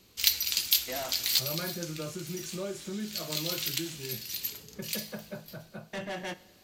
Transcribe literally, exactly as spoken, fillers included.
Ja. Und er meinte, das ist nichts Neues für mich, aber neu für Disney.